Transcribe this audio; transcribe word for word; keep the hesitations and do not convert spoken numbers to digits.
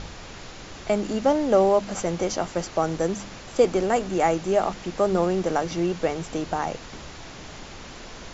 An even lower percentage of respondents said they like the idea of people knowing the luxury brands they buy.